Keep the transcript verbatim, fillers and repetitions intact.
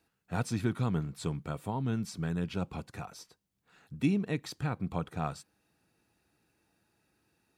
Herzlich willkommen zum Performance Manager Podcast, dem Expertenpodcast